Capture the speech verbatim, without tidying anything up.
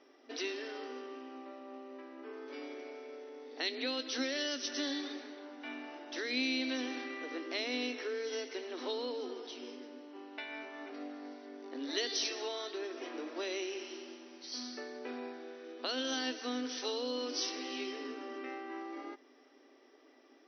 do, and you're drifting, dreaming of an anchor that can hold you and let you wander in the waves. A life unfolds for you.